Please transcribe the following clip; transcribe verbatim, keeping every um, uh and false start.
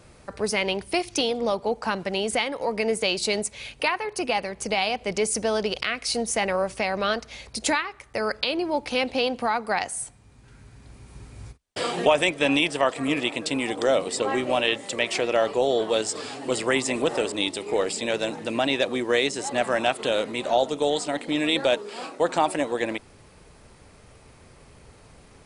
representing fifteen local companies and organizations gathered together today at the Disability Action Center of Fairmont to track their annual campaign progress. Well, I think the needs of our community continue to grow, so we wanted to make sure that our goal was was raising with those needs, of course. You know, the, the money that we raise is never enough to meet all the goals in our community, but we're confident we're going to meet